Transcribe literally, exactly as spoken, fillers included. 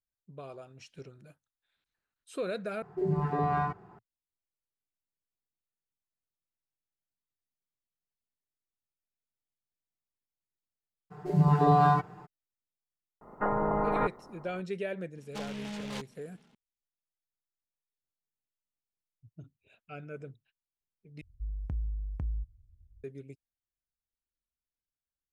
bağlanmış durumda. Sonra daha evet, daha önce gelmediniz herhalde hiç Amerika'ya. Anladım. Biz de birlikte